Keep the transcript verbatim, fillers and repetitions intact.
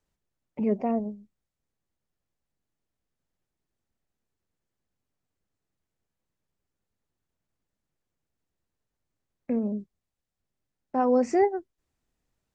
有道理。嗯，啊，我是